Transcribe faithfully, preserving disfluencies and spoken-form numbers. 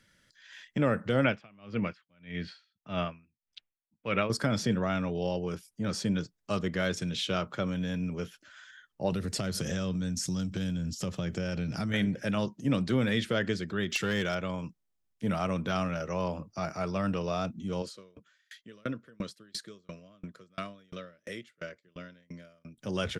You know, during that time, I was in my twenties. Um, but I was kind of seeing the writing on the wall with, you know, seeing the other guys in the shop coming in with all different types of ailments, limping and stuff like that. And I mean, and I'll, you know, doing H V A C is a great trade. I don't, you know, I don't down it at all. I, I learned a lot. You also, you're learning pretty much three skills in one, because not only you learn H V A C, you're learning um, electrical